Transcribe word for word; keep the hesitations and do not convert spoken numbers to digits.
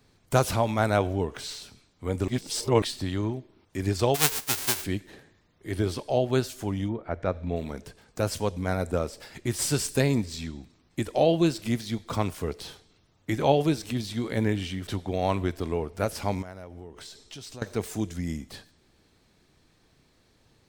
That's how manna works. When the gift talks to you, it is always specific. It is always for you at that moment. That's what manna does. It sustains you. It always gives you comfort. It always gives you energy to go on with the Lord. That's how manna works, just like the food we eat.